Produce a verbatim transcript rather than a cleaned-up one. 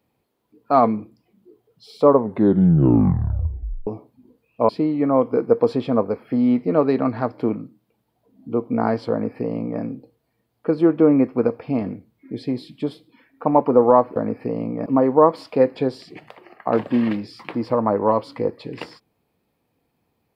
um, sort of getting uh, see, you know, the, the position of the feet. You know, they don't have to look nice or anything, and because you're doing it with a pen, you see, so just come up with a rough or anything. And my rough sketches are these. These are my rough sketches.